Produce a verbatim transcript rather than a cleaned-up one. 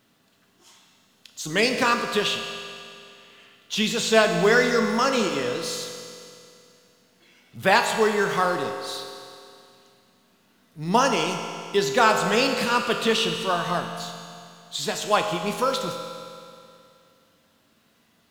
It's the main competition. Jesus said, where your money is, that's where your heart is. Money is God's main competition for our hearts. He says, that's why, keep me first with